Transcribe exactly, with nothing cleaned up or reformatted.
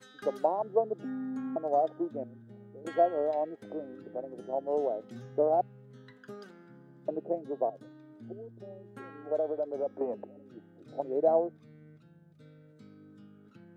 The Moms run the on the last two games. Those that are on the screen, depending if it's home or away. They're at and the Canes revival. Four points in whatever it ended up being, twenty-eight hours.